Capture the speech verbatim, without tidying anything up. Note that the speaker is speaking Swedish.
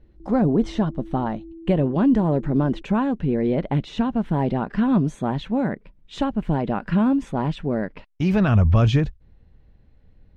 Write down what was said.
Grow with Shopify. Get a one dollar per month trial period at shopify.com slash work. Shopify.com slash work. Even on a budget,